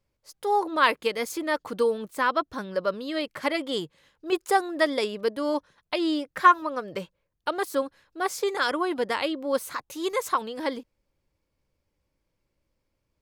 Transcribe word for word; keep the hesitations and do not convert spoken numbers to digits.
Stock market ꯑꯁꯤꯅ ꯈꯨꯗꯣꯡꯆꯥꯕ ꯐꯪꯂꯕ ꯃꯤꯑꯣꯏ ꯈꯔꯒꯤ ꯃꯤꯆꯪꯗ ꯂꯩꯕꯗꯨ ꯑꯩ ꯈꯥꯡꯕ ꯉꯝꯗꯦ, ꯑꯃꯁꯨꯡ ꯃꯁꯤꯅ ꯑꯔꯣꯏꯕꯗ ꯑꯩꯕꯨ ꯁꯥꯊꯤꯅ ꯁꯥꯎꯅꯤꯡꯍꯜꯂꯤ꯫